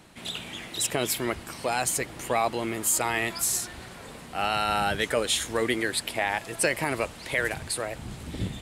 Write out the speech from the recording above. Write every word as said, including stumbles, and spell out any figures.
This comes from a classic problem in science. Uh, they call it Schrodinger's cat. It's a kind of a paradox, right?